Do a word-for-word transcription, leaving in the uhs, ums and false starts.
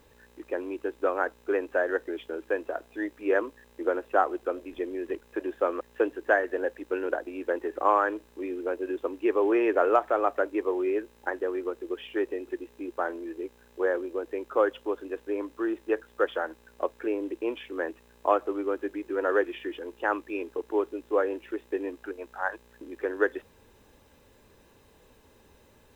You can meet us down at Glenside Recreational Center at three p.m. We're going to start with some D J music to do some sensitizing, let people know that the event is on. We're going to do some giveaways, a lot and lot of giveaways, and then we're going to go straight into the steel pan music, where we're going to encourage person just to embrace the expression of playing the instrument. Also, we're going to be doing a registration campaign for persons who are interested in playing pan. You can register